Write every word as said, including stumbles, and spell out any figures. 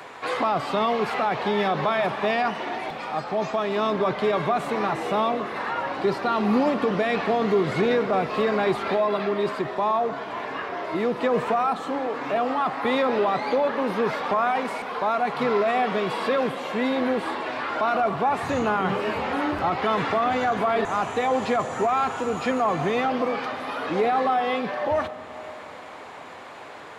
A ação está aqui em Abaeté, acompanhando aqui a vacinação, que está muito bem conduzida aqui na Escola Municipal. E o que eu faço é um apelo a todos os pais para que levem seus filhos para vacinar. A campanha vai até o dia quatro de novembro e ela é importante.